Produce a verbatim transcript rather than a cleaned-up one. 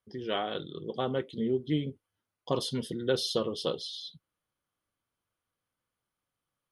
D-ijeɛɛel, dɣa mi akken yugi, qersen fell-as s rrṣaṣ.